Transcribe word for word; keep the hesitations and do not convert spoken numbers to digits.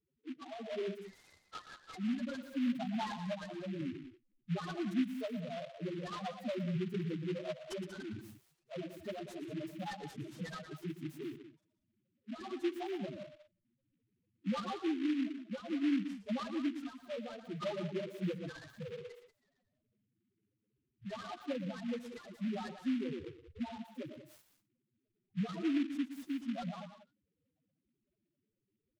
It's always, I've never seen a have one name. Why would you say that when now I tell you this is the year of increase and expansion and establishment here at the C C C? Why would you say that? Why do you, why do you, why do you trust so right to go against the United States? God said by his stripes we are healed, past tense. Why do you keep speaking about